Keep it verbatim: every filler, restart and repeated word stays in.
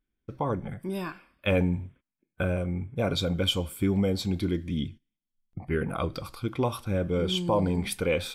de partner. Ja. En um, ja, er zijn best wel veel mensen natuurlijk die burn-out-achtige klachten hebben, mm. spanning, stress.